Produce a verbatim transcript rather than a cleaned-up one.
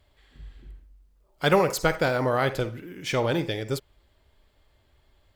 I don't expect that M R I to show anything at this point.